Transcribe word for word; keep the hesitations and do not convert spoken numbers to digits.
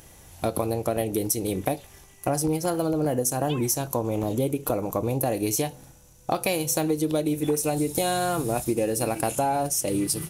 konten-konten uh, Genshin Impact. Kalau misal teman-teman ada saran bisa komen aja di kolom komentar guys ya. Oke, sampai jumpa di video selanjutnya. Maaf bila ada salah kata. Saya Yusuf.